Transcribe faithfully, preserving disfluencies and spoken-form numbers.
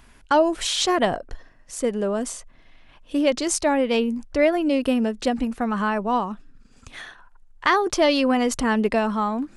"Oh, shut up," said Louis. He had just started a thrilling new game of jumping from a high wall. "I'll tell you when it's time to go home."